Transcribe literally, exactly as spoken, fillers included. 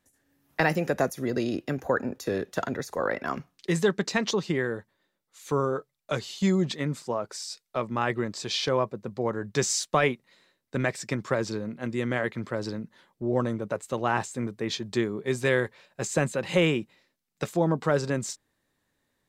And I think that that's really important to to underscore right now. Is there potential here for a huge influx of migrants to show up at the border despite the Mexican president and the American president warning that that's the last thing that they should do? Is there a sense that, hey, the former president's